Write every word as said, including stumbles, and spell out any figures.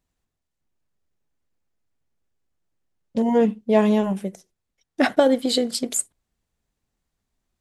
Ouais, il n'y a rien en fait. À part des fish and chips.